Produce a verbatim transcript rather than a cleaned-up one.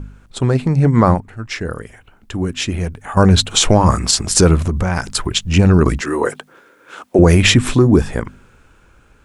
so making him mount her chariot, to which she had harnessed swans instead of the bats which generally drew it. Away she flew with him.